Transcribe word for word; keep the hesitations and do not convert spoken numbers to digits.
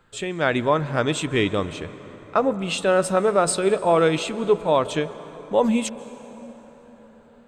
چه این مریوان همه چی پیدا میشه، اما بیشتر از همه وسایل آرایشی بود و پارچه. مام هیچ